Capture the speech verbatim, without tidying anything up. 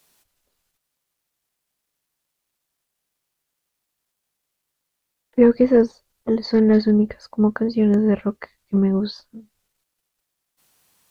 Creo que esas son las únicas como canciones de rock que me gustan.